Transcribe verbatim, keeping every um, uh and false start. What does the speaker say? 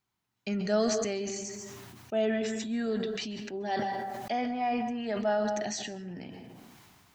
In those days, very few people had any idea about astronomy.